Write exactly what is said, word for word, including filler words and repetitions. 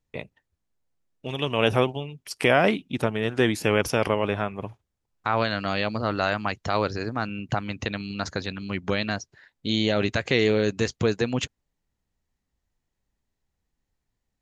Bien. Uno de los mejores álbumes que hay y también el de Viceversa de Rauw Alejandro. Ah, bueno, no habíamos hablado de Mike Towers. Ese man también tiene unas canciones muy buenas. Y ahorita que eh, después de mucho